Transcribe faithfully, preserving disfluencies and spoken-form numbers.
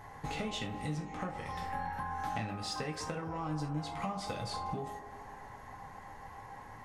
Communication isn't perfect, and the mistakes that arise in this process will